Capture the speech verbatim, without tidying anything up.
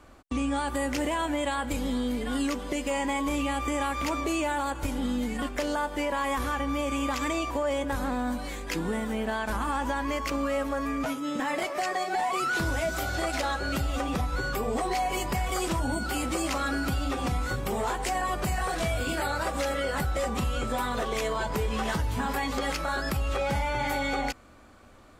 लिया ते भरिया मेरा दिल लुट के न लिया तेरा ठोडी आला दिल कला तेरा यार मेरी रानी कोई ना तू है मेरा राजा ने तू है मंदिर धड़कन मेरी तू है जिंदगानी तू मेरी तेरी रूह की दीवानी थोड़ा तेरा तेरा मेरी ना नजर हट दी जान लेवा तेरी आँखों में शैतानी है।